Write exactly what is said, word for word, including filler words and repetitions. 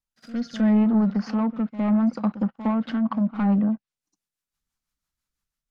frustrated with the slow performance of the Fortran compiler.